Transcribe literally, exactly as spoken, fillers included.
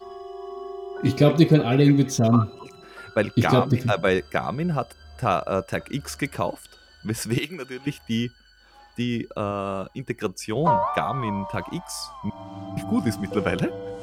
Ich glaube, die können alle irgendwie zusammen. Weil ich Garmin, glaub, äh, weil Garmin hat Ta- äh, Tag X gekauft, weswegen natürlich die, die äh, Integration Garmin Tag X nicht gut ist mittlerweile.